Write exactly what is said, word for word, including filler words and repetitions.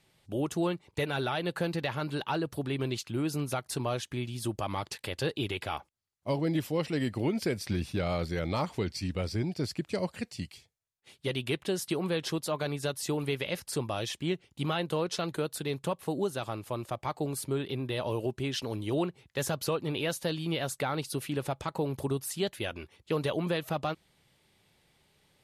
Brot holen, denn alleine könnte der Handel alle Probleme nicht lösen, sagt zum Beispiel die Supermarktkette Edeka. Auch wenn die Vorschläge grundsätzlich ja sehr nachvollziehbar sind, es gibt ja auch Kritik. Ja, die gibt es. Die Umweltschutzorganisation W W F zum Beispiel, die meint, Deutschland gehört zu den Top-Verursachern von Verpackungsmüll in der Europäischen Union. Deshalb sollten in erster Linie erst gar nicht so viele Verpackungen produziert werden. Ja, und der Umweltverband